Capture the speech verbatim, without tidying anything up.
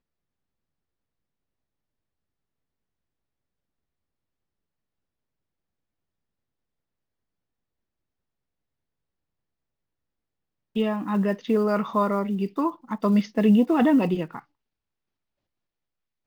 Yang agak thriller horor gitu atau misteri gitu ada nggak dia, Kak?